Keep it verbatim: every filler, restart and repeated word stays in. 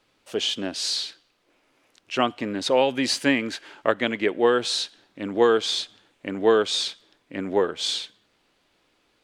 selfishness, drunkenness, all these things are going to get worse and worse and worse and worse.